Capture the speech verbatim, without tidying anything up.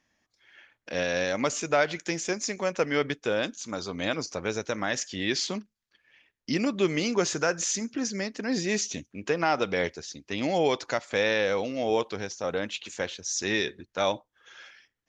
É uma cidade que tem cento e cinquenta mil habitantes, mais ou menos, talvez até mais que isso. E no domingo a cidade simplesmente não existe. Não tem nada aberto assim. Tem um ou outro café, um ou outro restaurante que fecha cedo e tal.